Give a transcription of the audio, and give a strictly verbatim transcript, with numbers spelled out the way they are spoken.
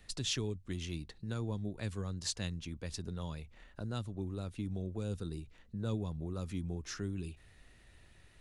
Rest assured, Brigitte, no one will ever understand you better than I. Another will love you more worthily. No one will love you more truly.